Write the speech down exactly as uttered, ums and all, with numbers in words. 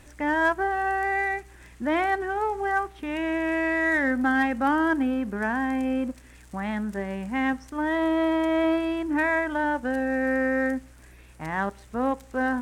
discover, then who will cheer my bonny bride when they have slain her lover? Out spoke the